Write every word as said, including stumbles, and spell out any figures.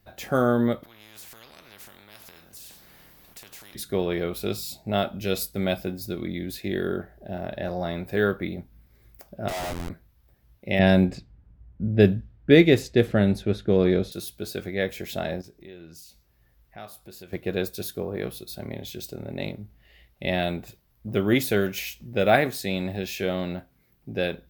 term we use for a lot of different methods to treat scoliosis, not just the methods that we use here uh, at Align Therapy. Um, and the biggest difference with scoliosis-specific exercise is how specific it is to scoliosis. I mean, it's just in the name. And the research that I've seen has shown that